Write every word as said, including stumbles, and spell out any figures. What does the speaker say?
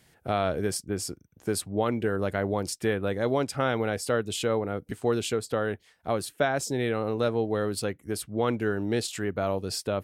uh, this this this wonder like I once did. Like at one time when I started the show, when I before the show started, I was fascinated on a level where it was like this wonder and mystery about all this stuff.